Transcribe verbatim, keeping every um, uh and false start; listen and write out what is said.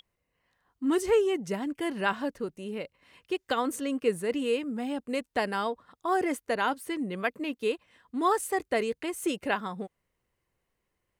مجھے یہ جان کر راحت ہوتی ہے کہ کاؤنسلنگ کے ذریعے میں اپنے تناؤ اور اضطراب سے نمٹنے کے مؤثر طریقے سیکھ رہا ہوں۔